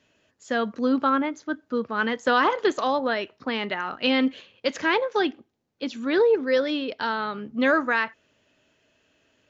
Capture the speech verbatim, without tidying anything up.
So bluebonnets with bluebonnets. So I had this all like planned out, and it's kind of like, it's really, really um, nerve-wracking